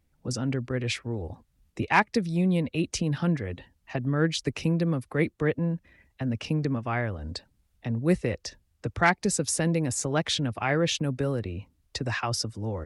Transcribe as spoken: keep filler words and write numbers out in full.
was under British rule. The Act of Union eighteen hundred had merged the Kingdom of Great Britain and the Kingdom of Ireland, and with it, the practice of sending a selection of Irish nobility to the House of Lords.